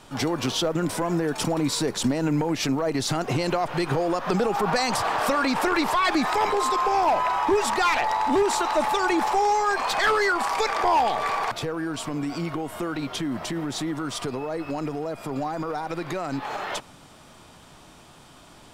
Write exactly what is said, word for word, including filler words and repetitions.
Georgia Southern from their twenty-six. Man in motion, right is Hunt. Handoff, big hole up the middle for Banks. thirty, thirty-five, he fumbles the ball. Who's got it? Loose at the thirty-four, Terrier football. Terriers from the Eagle thirty-two. Two receivers to the right, one to the left for Weimer out of the gun.